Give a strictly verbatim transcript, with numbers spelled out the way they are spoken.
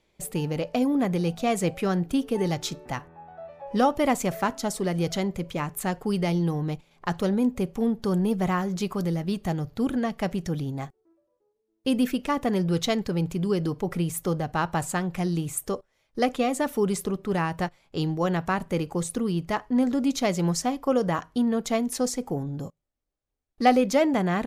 Trastevere è una delle chiese più antiche della città. L'opera si affaccia sulla adiacente piazza a cui dà il nome, attualmente punto nevralgico della vita notturna capitolina. Edificata nel duecentoventidue dopo Cristo da Papa San Callisto, la chiesa fu ristrutturata e in buona parte ricostruita nel dodicesimo secolo da Innocenzo secondo. La leggenda narra